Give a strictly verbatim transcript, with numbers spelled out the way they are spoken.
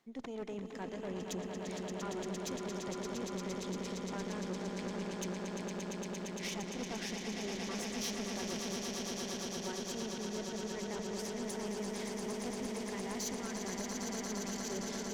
രണ്ടുപേരുടെയും കഥ കഴിച്ചു. അവർ ശത്രുപക്ഷത്തിന്റെ മസ്തിഷ്കം തകർത്തു. വഞ്ചിയിൽ ഉയർന്നു കണ്ട മുസ്ലിം സൈന്യം യുദ്ധത്തിന്റെ കലാശമാണ് നടത്തുന്നതെന്നറിയിച്ച്